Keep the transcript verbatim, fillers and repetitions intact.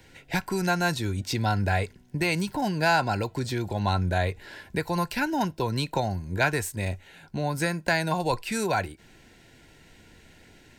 ひゃくななじゅういちまんだいで、ニコンがまあろくじゅうごまんだいで、このキヤノンとニコンがですね、もう全体のほぼきゅうわり